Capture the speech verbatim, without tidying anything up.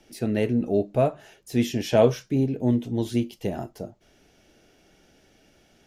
traditionellen Oper zwischen Schauspiel und Musiktheater.